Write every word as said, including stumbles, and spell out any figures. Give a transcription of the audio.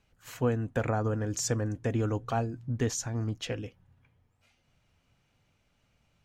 Fue enterrado en el cementerio local de San Michele.